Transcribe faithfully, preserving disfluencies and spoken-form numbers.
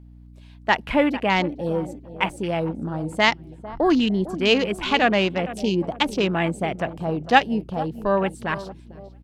That code again is S E O Mindset. All you need to do is head on over to the S E O mindset dot co dot uk forward slash